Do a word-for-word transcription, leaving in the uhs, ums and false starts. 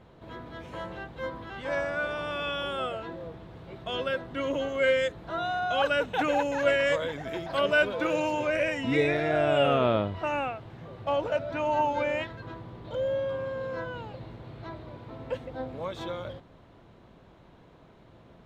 Yeah. Oh, let's do it. Oh, let's do it. Oh, let's do it. Yeah. Huh. Oh, let's do it. One shot.